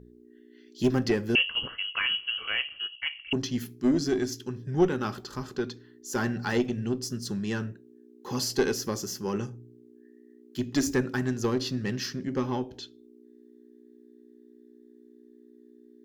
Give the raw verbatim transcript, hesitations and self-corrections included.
Jemand, der wirklich und tief böse ist und nur danach trachtet, seinen eigenen Nutzen zu mehren, koste es, was es wolle? Gibt es denn einen solchen Menschen überhaupt?